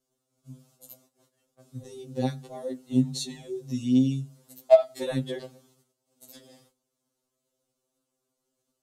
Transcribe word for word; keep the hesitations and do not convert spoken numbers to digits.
the back part into the connector.